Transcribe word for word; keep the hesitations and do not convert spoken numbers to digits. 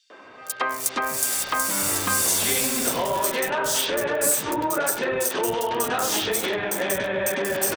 جین‌های نقش صورت تو نقشه مهر